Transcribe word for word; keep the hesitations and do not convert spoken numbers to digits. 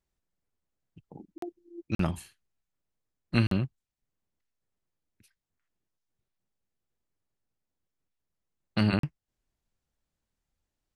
No. Ujú. Ujú.